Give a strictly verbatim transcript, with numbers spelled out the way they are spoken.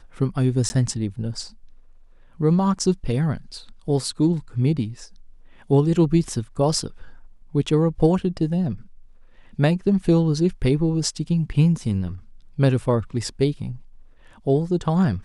from oversensitiveness. Remarks of parents, or school committees, or little bits of gossip, which are reported to them, make them feel as if people were sticking pins in them, metaphorically speaking, all the time,